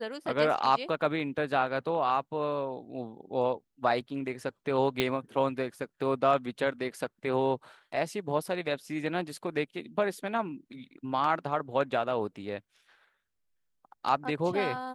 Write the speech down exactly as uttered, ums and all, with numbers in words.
जरूर अगर सजेस्ट कीजिए। आपका कभी इंटर जागा तो आप अ, वो, वो वाइकिंग देख सकते हो, गेम ऑफ थ्रोन देख सकते हो, द विचर देख सकते हो। ऐसी बहुत सारी वेब सीरीज है ना जिसको देख के, पर इसमें ना मार धाड़ बहुत ज्यादा होती है। आप अच्छा। देखोगे?